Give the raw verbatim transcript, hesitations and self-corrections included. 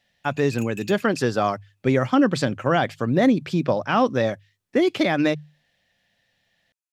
is and where the differences are. But you're one hundred percent correct. For many people out there, they can't make